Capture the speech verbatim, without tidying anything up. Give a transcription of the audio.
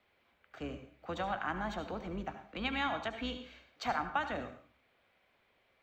그 고정을 안 하셔도 됩니다. 왜냐면 어차피 잘 안 빠져요.